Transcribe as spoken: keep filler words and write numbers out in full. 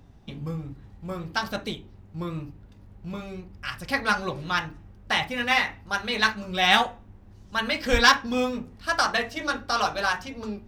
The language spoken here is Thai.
มึงมึงตั้งสติมึงมึงอาจจะแค่กำลังหลงมันแต่ที่แน่ๆมันไม่รักมึงแล้วมันไม่เคยรักมึงถ้าตราบใดที่มันตลอดเวลาที่มึง